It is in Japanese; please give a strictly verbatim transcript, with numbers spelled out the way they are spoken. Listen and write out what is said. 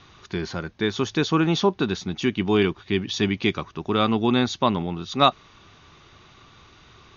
定されて、そしてそれに沿ってですね、中期防衛力整備計画と、これはあのごねんスパンのものですが、